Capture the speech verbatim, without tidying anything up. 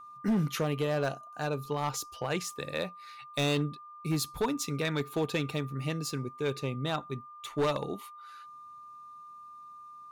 trying to get out of, out of last place there. And his points in game week fourteen came from Henderson with thirteen, Mount with twelve.